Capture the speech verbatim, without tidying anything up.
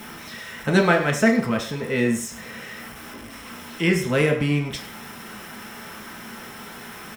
And then my, my second question is, is Leia being